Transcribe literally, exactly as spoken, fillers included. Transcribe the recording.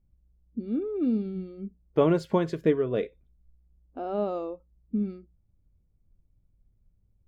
Hmm. Bonus points if they relate. Oh. Hmm.